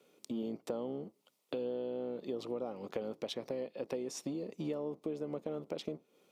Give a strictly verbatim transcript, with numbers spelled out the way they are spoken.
E então uh, eles guardaram a cana de pesca até, até esse dia, e ela depois deu uma cana de pesca